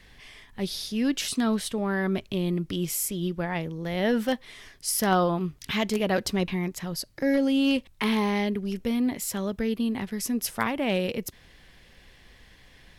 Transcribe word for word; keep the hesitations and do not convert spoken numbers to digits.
a huge snowstorm in B C where I live, so I had to get out to my parents' house early, and we've been celebrating ever since Friday. It's